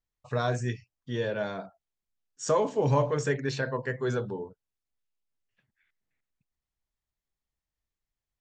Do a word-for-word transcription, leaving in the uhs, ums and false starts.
frase que era: só o forró consegue deixar qualquer coisa boa.